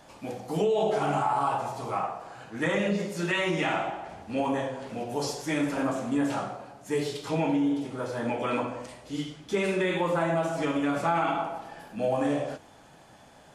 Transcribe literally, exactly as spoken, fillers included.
もう豪華なアーティストが連日連夜もうねもうご出演されます。皆さんぜひとも見に来てください。もうこれも必見でございますよ皆さん。もうね